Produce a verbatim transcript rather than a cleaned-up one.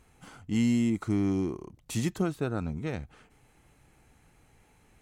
이 그 디지털세라는 게